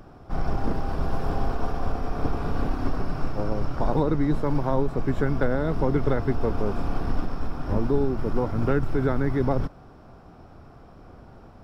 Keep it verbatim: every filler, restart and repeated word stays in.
और पावर भी somehow sufficient है for the traffic purpose. Although मतलब हंड्रेड पे जाने के बाद